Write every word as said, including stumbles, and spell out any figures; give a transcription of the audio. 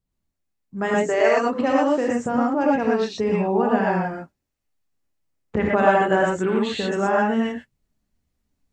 Mas ela, o que ela fez, tanto aquela de terror, a temporada das bruxas lá, né?